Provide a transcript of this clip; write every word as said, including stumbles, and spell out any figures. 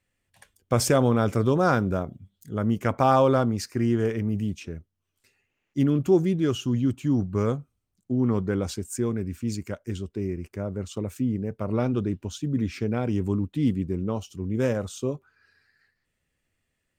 Passiamo a un'altra domanda. L'amica Paola mi scrive e mi dice: in un tuo video su YouTube, uno della sezione di fisica esoterica, verso la fine, parlando dei possibili scenari evolutivi del nostro universo,